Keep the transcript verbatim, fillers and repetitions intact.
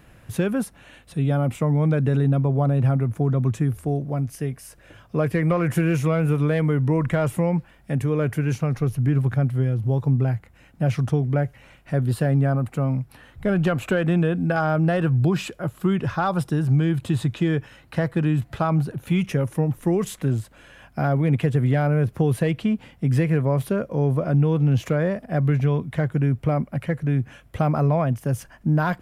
service. So Jan Armstrong on that deadly number one eight hundred four two two four one six. I'd like to acknowledge traditional owners of the land where we broadcast from, and to all our traditional across the beautiful country as welcome Black, National Talk Black, have you saying Jan Armstrong. Going to jump straight in it. Um, native bush fruit harvesters move to secure Kakadu plums future from fraudsters. Uh, we're going to catch up with Yana with Paul Seiki, Executive Officer of uh, Northern Australia Aboriginal Kakadu Plum, uh, Kakadu Plum Alliance. That's N A C